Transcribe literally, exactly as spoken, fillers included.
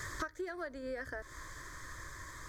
พักเที่ยงพอดีอะค่ะ